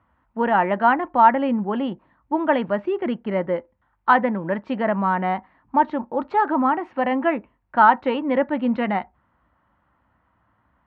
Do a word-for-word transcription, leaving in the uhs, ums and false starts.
ஒரு அழகான பாடலின் ஒலி உங்களை வசீகரிக்கிறது. அதன் உணர்ச்சிகரமான மற்றும் உற்சாகமான ஸ்வரங்கள் காற்றை நிரப்புகின்றன.